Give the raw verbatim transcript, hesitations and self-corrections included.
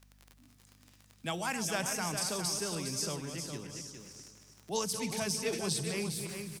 Now, why does that sound so silly and so ridiculous? Well, it's because it was made